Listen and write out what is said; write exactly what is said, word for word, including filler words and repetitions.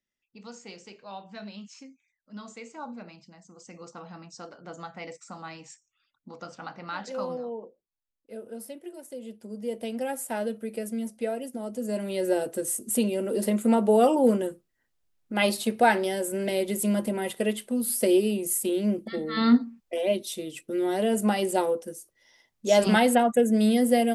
E você, eu sei que, obviamente, eu não sei se é obviamente, né? Se você gostava realmente só da- das matérias que são mais voltadas para Não, matemática ou não. Eu, eu, eu sempre gostei de tudo e é até engraçado porque as minhas piores notas eram em exatas. Sim, eu, eu sempre fui uma boa aluna, mas, tipo, ah, minhas médias em matemática era tipo seis, cinco, Uhum. sete, tipo, não eram as mais altas. E as Sim. mais altas minhas eram